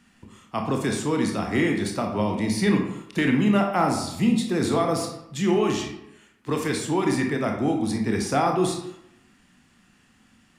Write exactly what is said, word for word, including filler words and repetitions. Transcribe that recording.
A Professores da Rede Estadual de Ensino termina às vinte e três horas de hoje. Professores e pedagogos interessados